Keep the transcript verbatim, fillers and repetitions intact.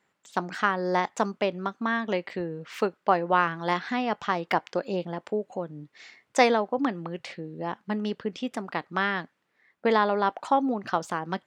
สำคัญและจำเป็นมาก ๆ เลย คือฝึกปล่อยวางและให้อภัยกับตัวเองและผู้คน ใจเราก็เหมือนมือถืออะ มันมีพื้นที่จำกัดมาก เวลาเรารับข้อมูลข่าวสารมา